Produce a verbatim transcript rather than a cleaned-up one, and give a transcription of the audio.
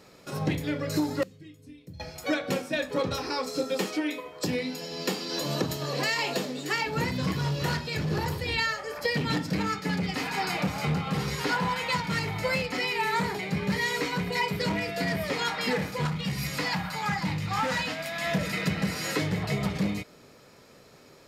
Speak lyrical graffiti. Represent from the house to the street, G. Hey, hey, where's all the fucking pussy at? There's too much cock on this thing. I wanna get my free beer, and then in one place somebody's gonna swap me a fucking stiff for it, alright?